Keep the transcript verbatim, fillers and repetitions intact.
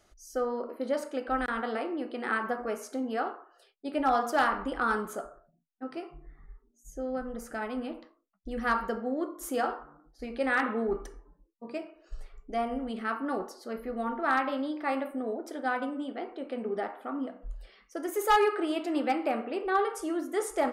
So if you just click on add a line, you can add the question here. You can also add the answer. Okay. So I'm discarding it. You have the booths here. So you can add booth. Okay. Then we have notes. So if you want to add any kind of notes regarding the event, you can do that from here. So this is how you create an event template. Now let's use this template